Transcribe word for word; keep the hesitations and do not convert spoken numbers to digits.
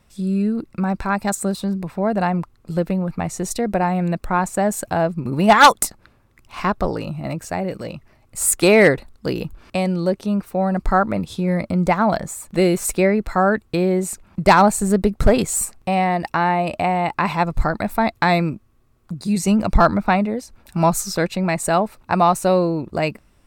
you, my podcast listeners before, that I'm living with my sister, but I am in the process of moving out happily and excitedly, scaredly, and looking for an apartment here in Dallas. The scary part is Dallas is a big place, and I uh, I have apartment fi- I'm using apartment finders. I'm also searching myself. I'm also like